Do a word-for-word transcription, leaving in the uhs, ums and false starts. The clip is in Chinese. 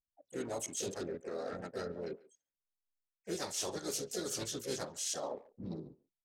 就是鸟取县它有一个那个非常小，这个城这个城市非常小，嗯，